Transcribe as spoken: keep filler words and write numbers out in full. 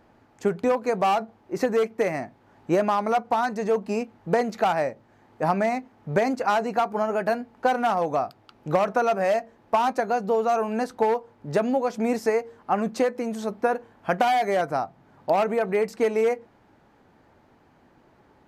छुट्टियों के बाद इसे देखते हैं। यह मामला पांच जजों की बेंच का है। हमें बेंच आदि का पुनर्गठन करना होगा। गौरतलब है पाँच अगस्त दो हज़ार उन्नीस को जम्मू कश्मीर से अनुच्छेद तीन सौ सत्तर हटाया गया था। और भी अपडेट्स के लिए